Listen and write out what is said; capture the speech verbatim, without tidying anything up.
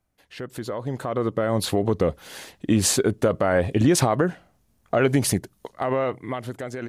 Schöpf ist auch im Kader dabei und Swoboda ist dabei. Elias Habel allerdings nicht. Aber Manfred, ganz ehrlich,